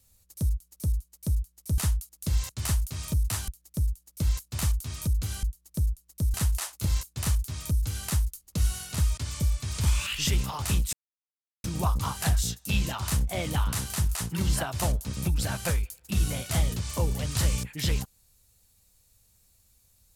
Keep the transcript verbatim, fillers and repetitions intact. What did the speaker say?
G A I deux A A S, il a, elle a, nous avons, nous avons, il est, elle, O N G, G